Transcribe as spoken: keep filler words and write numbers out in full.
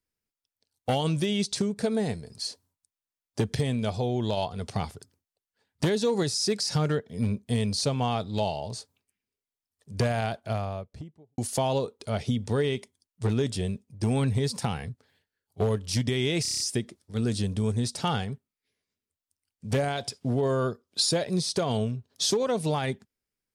On these two commandments depend the whole law and the prophet. There's over six hundred and, and some odd laws that uh, people who followed uh, Hebraic religion during his time, or Judaistic religion during his time, that were set in stone, sort of like